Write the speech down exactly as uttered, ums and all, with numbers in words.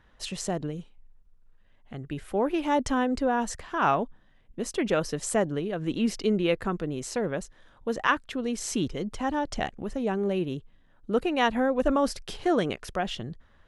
Mister Sedley. And before he had time to ask how, Mister Joseph Sedley of the East India Company's service was actually seated tete-a-tete with a young lady, looking at her with a most killing expression,